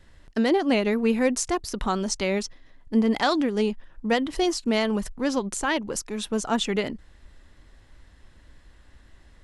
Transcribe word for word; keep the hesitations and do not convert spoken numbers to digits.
A minute later we heard steps upon the stairs, and an elderly, red-faced man with grizzled side whiskers was ushered in.